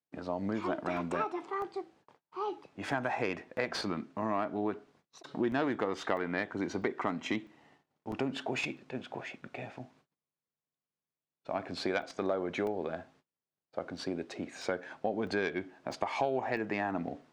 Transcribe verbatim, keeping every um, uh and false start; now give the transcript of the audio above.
is I'll move that round there. Dad, I found a head. You found a head. Excellent. All right. Well, we're, we know we've got a skull in there because it's a bit crunchy. Oh, don't squish it. Don't squish it. Be careful. So I can see that's the lower jaw there. So I can see the teeth. So what we'll do, that's the whole head of the animal.